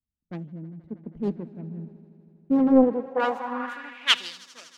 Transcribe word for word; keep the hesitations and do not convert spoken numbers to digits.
by him and took the paper from him. He knew it was heavy and thick.